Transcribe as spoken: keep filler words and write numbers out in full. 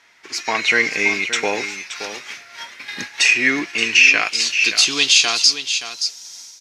Sponsoring a twelve two inch shots. The two inch shots.